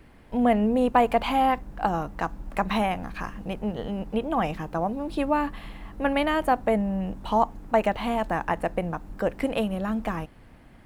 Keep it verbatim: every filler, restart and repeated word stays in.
เหมือนมีไปกระแทกกับกำแพงอะค่ะนิดนิดหน่อยค่ะแต่ว่าไม่คิดว่ามันไม่น่าจะเป็นเพราะไปกระแทกแต่อาจจะเป็นแบบเกิดขึ้นเองในร่างกาย